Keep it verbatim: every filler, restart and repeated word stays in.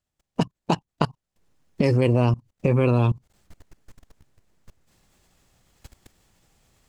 Es verdad, es verdad.